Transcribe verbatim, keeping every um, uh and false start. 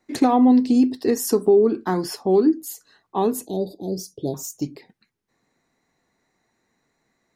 Klammern gibt es sowohl aus Holz als auch aus Plastik.